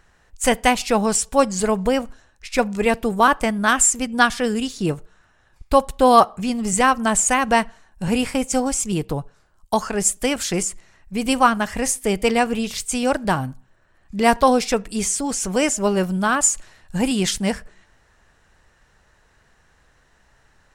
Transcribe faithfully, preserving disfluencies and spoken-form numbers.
Це те, що Господь зробив, щоб врятувати нас від наших гріхів. Тобто Він взяв на себе гріхи цього світу, охрестившись від Івана Хрестителя в річці Йордан. Для того, щоб Ісус визволив нас, грішних,